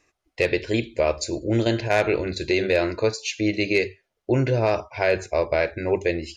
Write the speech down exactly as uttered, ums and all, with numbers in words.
Der Betrieb war zu unrentabel und zudem wären kostspielige Unterhaltsarbeiten notwendig